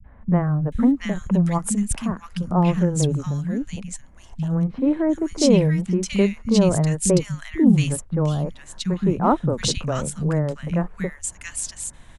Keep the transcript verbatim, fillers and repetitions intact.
Now the princess now, came walking past with all her ladies in waiting. And when she heard the tune, she stood still, and her face beamed with joy, for she also could play, whereas Augustus